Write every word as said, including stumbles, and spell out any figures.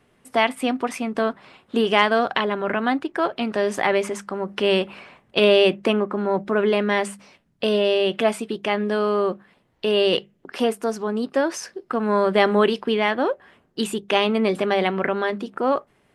estar cien por ciento ligado al amor romántico, entonces a veces como que eh, tengo como problemas eh, clasificando eh, gestos bonitos como de amor y cuidado, y si caen en el tema del amor romántico,